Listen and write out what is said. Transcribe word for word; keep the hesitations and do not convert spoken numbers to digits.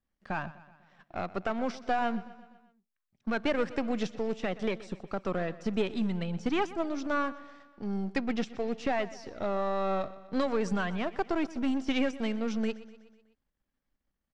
Потому что, во-первых, ты будешь получать лексику, которая тебе именно интересно нужна, ты будешь получать э, новые знания, которые тебе интересны и нужны.